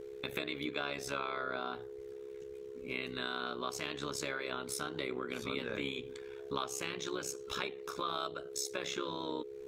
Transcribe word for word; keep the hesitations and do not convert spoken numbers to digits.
If any of you guys are uh, in uh, Los Angeles area on Sunday, we're going to be at the Los Angeles Pipe Club special